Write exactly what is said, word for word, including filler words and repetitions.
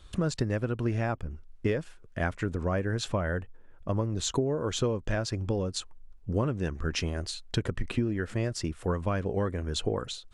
This must inevitably happen if, after the rider has fired, among the score or so of passing bullets, one of them, perchance, took a peculiar fancy for a vital organ of his horse.